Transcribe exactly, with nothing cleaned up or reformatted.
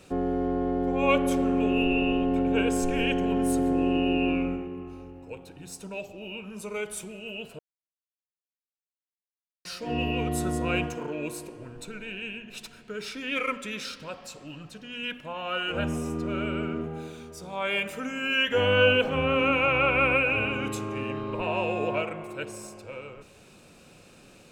Gottlob, es geht uns wohl. Gott ist noch unsere Zuversicht. Schutz, sein Trost und Licht beschirmt die Stadt und die Paläste. Sein Flügel hält die Mauern feste.